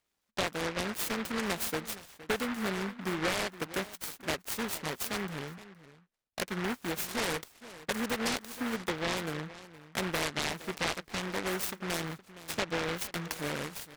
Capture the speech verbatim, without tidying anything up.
Brother then sent him a message, bidding him beware of the gifts that Zeus might send him. Epimetheus heard, but he did not heed the warning, and thereby he brought upon the race of men troubles and cares.